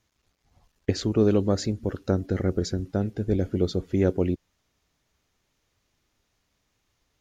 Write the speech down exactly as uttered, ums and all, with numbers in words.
Es uno de los más importantes representantes de la filosofía política.